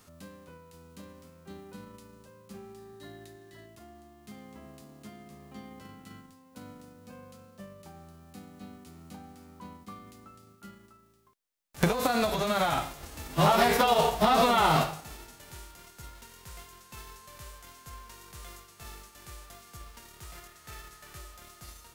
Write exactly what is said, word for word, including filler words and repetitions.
不動産のことならパーフェクトパートナー。